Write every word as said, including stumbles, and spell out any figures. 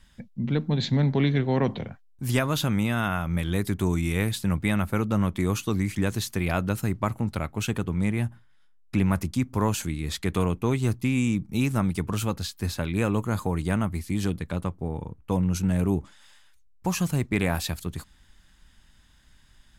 βλέπουμε ότι σημαίνουν πολύ γρηγορότερα. Διάβασα μία μελέτη του Ο Η Ε στην οποία αναφέρονταν ότι ως το δύο χιλιάδες τριάντα θα υπάρχουν τριακόσια εκατομμύρια κλιματικοί πρόσφυγες, και το ρωτώ γιατί είδαμε και πρόσφατα στη Θεσσαλία ολόκληρα χωριά να βυθίζονται κάτω από τόνους νερού. Πόσο θα επηρεάσει αυτό τη χώρα?